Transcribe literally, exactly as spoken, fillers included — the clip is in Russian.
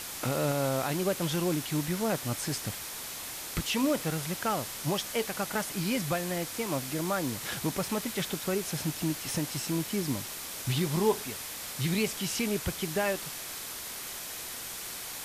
Э-э, они в этом же ролике убивают нацистов. Почему это развлекалово? Может, это как раз и есть больная тема в Германии? Вы посмотрите, что творится с, анти- с антисемитизмом. В Европе еврейские семьи покидают